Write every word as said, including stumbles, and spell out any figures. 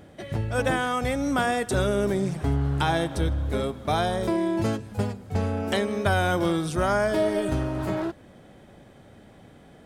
Down in my tummy, I took a bite, and I was right.